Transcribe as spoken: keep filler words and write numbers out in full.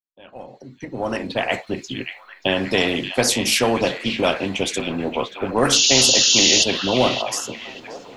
or people want to interact with you, and the questions show that people are interested in your work. The worst case actually is if no one asks them.